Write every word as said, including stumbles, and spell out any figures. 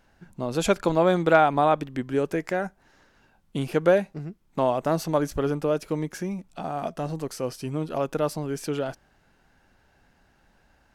No, začiatkom novembra mala byť biblioteka Inchebe, uh-huh. no a tam som mal ísť prezentovať komiksy a tam som to chcel stihnúť, ale teraz som zistil, že